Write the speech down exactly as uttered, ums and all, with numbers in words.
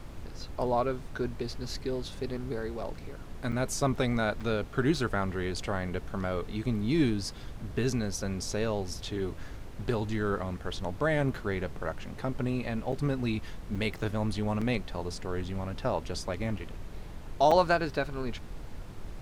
A lot of good business skills fit in very well here. And that's something that the Producer Foundry is trying to promote. You can use business and sales to build your own personal brand, create a production company, and ultimately make the films you want to make, tell the stories you want to tell, just like Angie did. All of that is definitely true.